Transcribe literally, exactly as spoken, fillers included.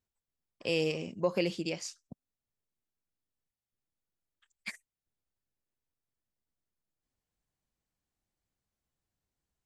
Eh, ¿vos qué elegirías?